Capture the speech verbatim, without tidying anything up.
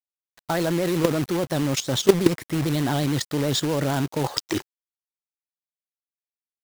Aila Meriluodon tuotannossa subjektiivinen aines tulee suoraan kohti.